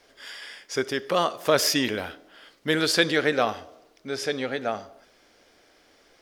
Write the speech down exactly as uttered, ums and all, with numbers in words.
C'était pas facile, mais le Seigneur est là. Le Seigneur est là.